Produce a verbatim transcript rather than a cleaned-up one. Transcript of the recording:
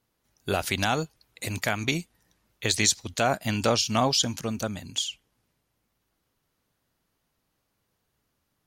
La final, en canvi, es disputà en dos nous enfrontaments.